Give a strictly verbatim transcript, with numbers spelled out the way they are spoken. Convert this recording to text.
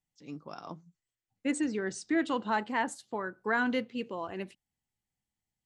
Inkwell. This is your spiritual podcast for grounded people. And if